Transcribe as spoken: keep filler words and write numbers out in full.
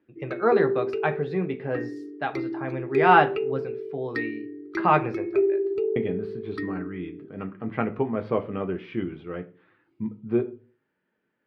in the earlier books, I presume because that was a time when Riyadh wasn't fully cognizant of it. Again, this is just my read, and I'm I'm trying to put myself in other shoes, right? The